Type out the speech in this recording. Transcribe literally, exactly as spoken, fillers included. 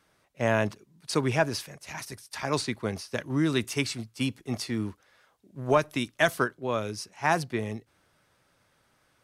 And so we have this fantastic title sequence that really takes you deep into what the effort was, has been,